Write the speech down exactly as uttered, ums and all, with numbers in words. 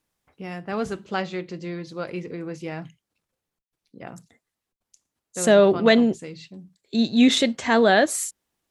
Yeah, that was a pleasure to do as well. It, it was, yeah. Yeah. That so when you should tell us